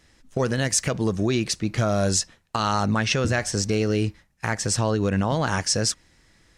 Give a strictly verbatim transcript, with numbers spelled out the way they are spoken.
for the next couple of weeks because uh, my shows Access Daily, Access Hollywood, and All Access,